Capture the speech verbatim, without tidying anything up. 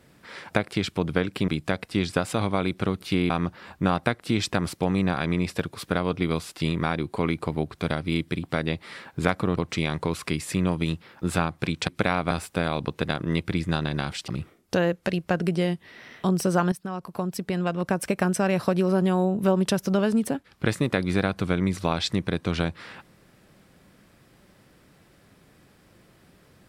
taktiež pod Veľkými, taktiež zasahovali proti vám. No a taktiež tam spomína aj ministerku spravodlivosti Máriu Kolíkovú, ktorá v jej prípade zakročila voči Jankovskej synovi za príčin právasté alebo teda nepriznané návštevy. To je prípad, kde on sa zamestnal ako koncipient v advokátskej kancelárii a chodil za ňou veľmi často do väznice? Presne tak, vyzerá to veľmi zvláštne, pretože